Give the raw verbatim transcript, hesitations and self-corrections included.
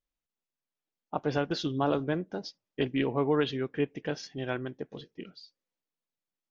A pesar de sus malas ventas, el videojuego recibió críticas generalmente positivas.